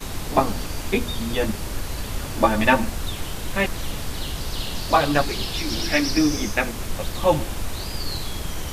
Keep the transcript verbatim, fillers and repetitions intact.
bằng x nhân ba mươi lăm. Hay ba mươi lăm x trừ hai mươi tư nghìn năm trăm cộng không